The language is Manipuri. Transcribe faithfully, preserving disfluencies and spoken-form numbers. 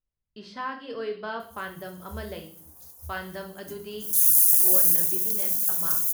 ꯏꯁꯥꯒꯤ ꯑꯣꯏꯕ ꯄꯥꯟꯗꯝ ꯑꯃ ꯂꯩ, ꯄꯥꯟꯗꯝ ꯑꯗꯨꯗꯤ ꯀꯣꯟꯅ ꯕꯤꯖꯤꯅꯦꯁ ꯑꯃ